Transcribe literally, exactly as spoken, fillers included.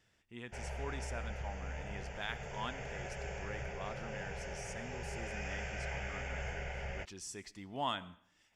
He hits his forty-seventh homer, and he is back on pace to break Roger Maris's single-season Yankees home run record, which is sixty-one.